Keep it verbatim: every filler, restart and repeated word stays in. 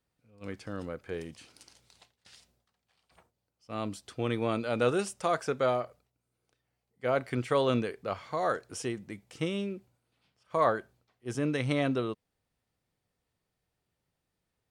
Let me turn my page. Psalms twenty-one. Uh, now this talks about God controlling the, the heart. See, the king's heart is in the hand of